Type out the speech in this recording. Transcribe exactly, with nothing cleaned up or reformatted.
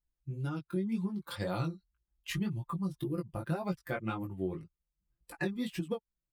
ناکٲمی ہنٛد خیال چھ مےٚ مکمل طور بغاوت کرناون وول تہٕ امہ وز چھس بہ